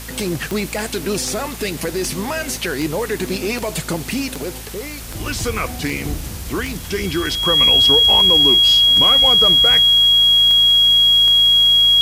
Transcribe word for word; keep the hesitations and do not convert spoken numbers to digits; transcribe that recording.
We've got to do something for this monster in order to be able to compete with Pig. Listen up, team. Three dangerous criminals are on the loose. I want them back